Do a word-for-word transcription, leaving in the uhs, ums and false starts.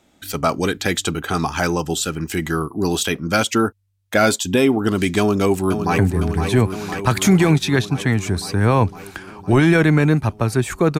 It's about what it takes to become a high-level seven-figure real estate investor. Guys, today we're going to be going over life. 박춘경 씨가 신청해 주셨어요. 올 여름에는 바빠서 휴가도